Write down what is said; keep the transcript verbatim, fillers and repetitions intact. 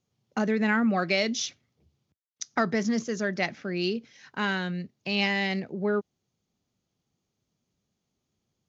other than our mortgage. Our businesses are debt free. Um, and we're